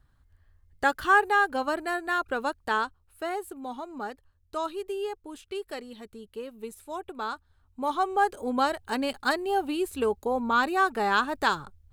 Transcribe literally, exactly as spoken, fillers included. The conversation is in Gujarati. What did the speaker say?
તખારના ગવર્નરના પ્રવક્તા ફૈઝ મોહમ્મદ તૌહિદીએ પુષ્ટિ કરી હતી કે વિસ્ફોટમાં મોહમ્મદ ઉમર અને અન્ય વીસ લોકો માર્યા ગયા હતા.